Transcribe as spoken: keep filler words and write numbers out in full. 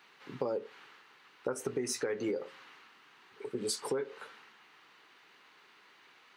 but that's the basic idea. If we just click,